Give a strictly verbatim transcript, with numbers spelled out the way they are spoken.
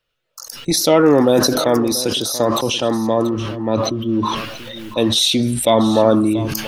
He starred in romantic comedies such as "Santosham Manmathuru" and "Shivamani".